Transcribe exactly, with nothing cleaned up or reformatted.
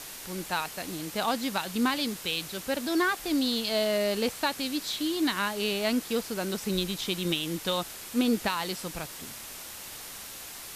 puntata. Niente, oggi va di male in peggio, perdonatemi, eh, l'estate è vicina e anch'io sto dando segni di cedimento mentale soprattutto.